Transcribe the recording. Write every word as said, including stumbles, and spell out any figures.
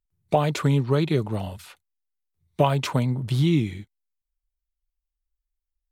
Between radiograph. Between view.